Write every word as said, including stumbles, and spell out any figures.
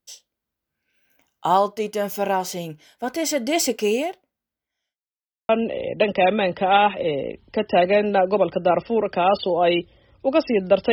Altijd een verrassing. Wat is het deze keer? dhanka ammaanka ah ee ka taagan gobolka Darfur kaas oo ay uga sii dartay